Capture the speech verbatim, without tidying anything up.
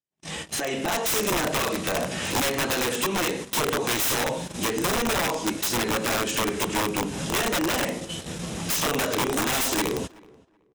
Θα υπάρξει δυνατότητα να εκμεταλλευτούμε και το χρυσό, γιατί δεν είναι όχι στην εκμετάλλευση του ηλεκτροκίνητου, λέμε ναι στον πατριωτικό άστριο.